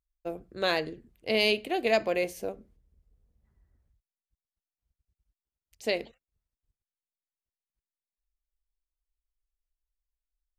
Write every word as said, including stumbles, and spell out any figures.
Mal. Eh, y creo que era por eso. Sí.